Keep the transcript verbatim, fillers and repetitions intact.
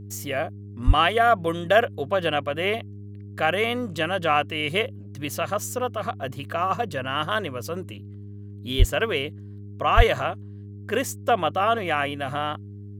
स्य मायाबुण्डर् उपजनपदे करेन्जनजातेः द्विसहस्रतः अधिकाः जनाः निवसन्ति, ये सर्वे प्रायः क्रिस्तमतानुयायिनः